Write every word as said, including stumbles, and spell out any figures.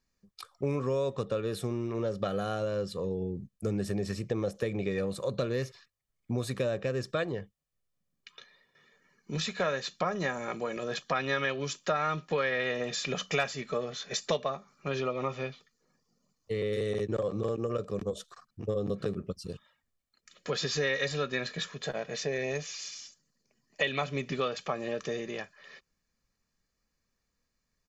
un rock o tal vez un- unas baladas o donde se necesite más técnica, digamos, o tal vez música de acá de España. Música de España. Bueno, de España me gustan pues los clásicos. Estopa, no sé si lo conoces. Eh, no, no, no la conozco, no, no tengo el placer. Pues ese, ese lo tienes que escuchar. Ese es el más mítico de España, yo te diría.